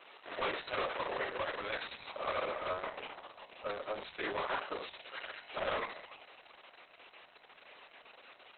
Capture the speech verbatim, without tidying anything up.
placed in a following like this uh, and, and see what happens. Um,